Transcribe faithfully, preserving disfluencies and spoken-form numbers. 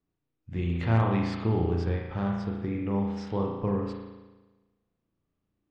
The Cowley School is a part of the North Slope Boroughs.